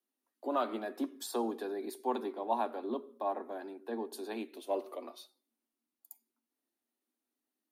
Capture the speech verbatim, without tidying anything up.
Kunagine tippsõudja tegi spordiga vahepeal lõpparve ning tegutses ehitusvaldkonnas.